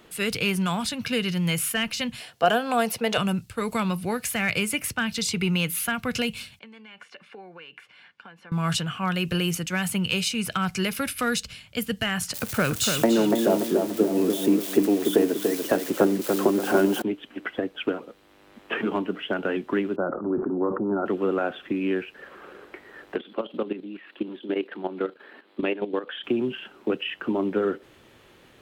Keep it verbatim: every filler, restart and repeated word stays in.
Food is not included in this section, but an announcement on a programme of works there is expected to be made separately in the next four weeks. Councillor Martin Harley believes addressing issues at Lifford first is the best approach. I know myself that we'll see people say that Catholic towns needs to be protected as well. two hundred percent I agree with that, and we've been working on that over the last few years. There's a possibility these schemes may come under minor work schemes, which come under